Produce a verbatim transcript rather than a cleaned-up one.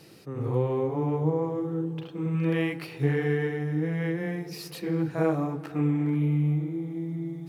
Lord, make haste to help me.